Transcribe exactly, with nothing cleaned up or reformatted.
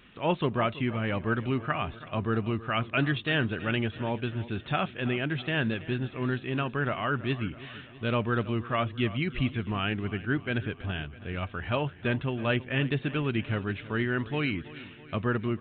Also brought to you by Alberta Blue Cross. Alberta Blue Cross understands that running a small business is tough, and they understand that business owners in Alberta are busy. Let Alberta Blue Cross give you peace of mind with a group benefit plan. They offer health, dental, life, and disability coverage for your employees. Alberta Blue